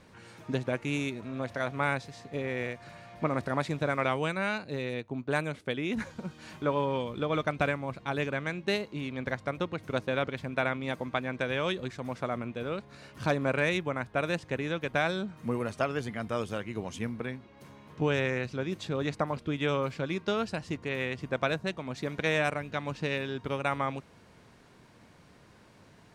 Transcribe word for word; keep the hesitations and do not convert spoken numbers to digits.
Desde aquí nuestras más, eh, bueno, nuestra más sincera enhorabuena, eh, cumpleaños feliz. luego, luego lo cantaremos alegremente y mientras tanto pues procedo a presentar a mi acompañante de hoy. Hoy somos solamente dos. Jaime Rey, buenas tardes, querido, ¿qué tal? Muy buenas tardes, encantado de estar aquí como siempre. Pues lo dicho, hoy estamos tú y yo solitos, así que si te parece, como siempre arrancamos el programa